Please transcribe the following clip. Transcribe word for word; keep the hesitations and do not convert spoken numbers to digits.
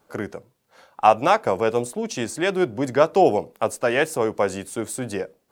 открытым. Однако в этом случае следует быть готовым отстоять свою позицию в суде.